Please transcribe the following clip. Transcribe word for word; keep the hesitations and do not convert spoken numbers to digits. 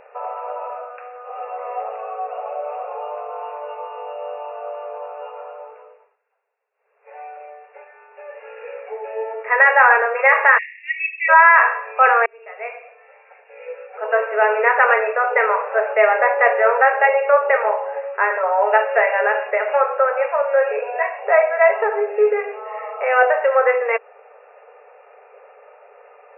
金沢の皆さん、こんにちは。フォローエリカです。今年は皆様にとっても、そして私たち音楽家にとっても、あの音楽祭がなくて本当に本当に泣きたいぐらい寂しいです。えー、私もですね